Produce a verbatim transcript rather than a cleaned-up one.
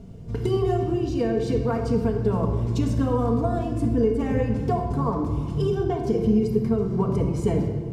Pinot Grigio shipped right to your front door. Just go online to Pillitteri dot com. Even better if you use the code What Debbie Said.